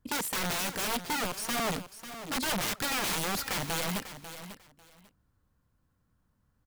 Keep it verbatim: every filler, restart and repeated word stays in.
یہ سرمایہ کاری کے نقصان نے مجھے واقعی مایوس کر دیا ہے۔